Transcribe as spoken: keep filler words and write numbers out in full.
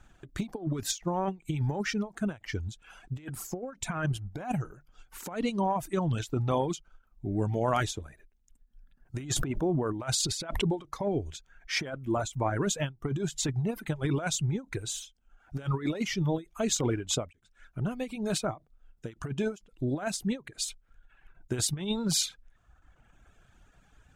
People with strong emotional connections did four times better fighting off illness than those who were more isolated. These people were less susceptible to colds, shed less virus, and produced significantly less mucus than relationally isolated subjects. I'm not making this up. They produced less mucus. This means